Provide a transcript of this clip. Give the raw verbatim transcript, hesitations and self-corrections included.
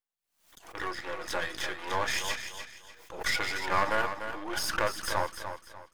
różne rodzaje ciemności, poprzerzynane błyskawicami.